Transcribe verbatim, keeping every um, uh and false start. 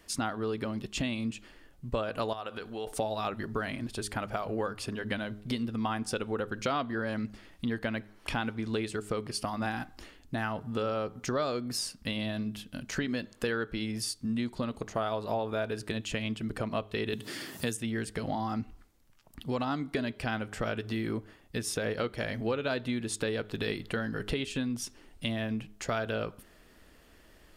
It's not really going to change, but a lot of it will fall out of your brain. It's just kind of how it works. And you're going to get into the mindset of whatever job you're in, and you're going to kind of be laser focused on that. Now, the drugs and uh, treatment therapies, new clinical trials, all of that is going to change and become updated as the years go on. What I'm going to kind of try to do is say, okay, what did I do to stay up to date during rotations, and try to